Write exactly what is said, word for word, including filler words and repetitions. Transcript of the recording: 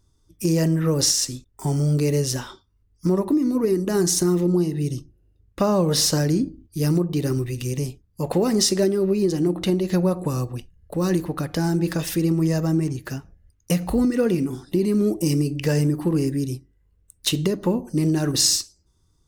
Ian Ross Omungereza. Mu lukumi mu lwenda nsanvu mu ebiri Paul Sali yamuddira mu bigere. Okuwanyisiganya obuyinza n'okutendekebwa kwabwe kwali ku katambi ka firimu y'Abamerika. Ekkuumiro lino lirimu emigga emikulu ebiri, Kidepo ne Nalusi.